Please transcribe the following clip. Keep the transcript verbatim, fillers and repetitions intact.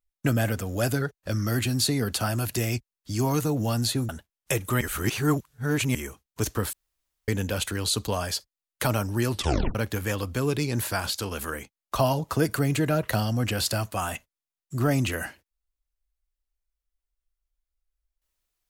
No matter the weather, emergency, or time of day, you're the ones who at Grainger for your urging you with preferred industrial supplies. Count on real-time product availability and fast delivery. Call, click Grainger dot com, or just stop by. Grainger.